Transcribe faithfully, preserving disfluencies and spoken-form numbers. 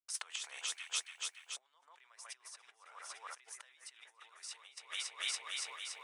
Восточный. У ног примостился ворон, представитель белого семейства.